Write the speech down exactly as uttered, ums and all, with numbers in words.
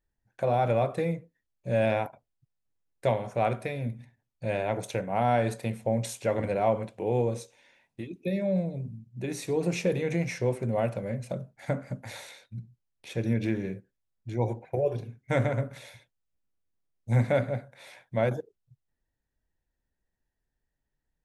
Claro, lá tem. é, Então, claro, tem é, águas termais, tem fontes de água mineral muito boas. E tem um delicioso cheirinho de enxofre no ar também, sabe? Cheirinho de, de ovo podre. Mas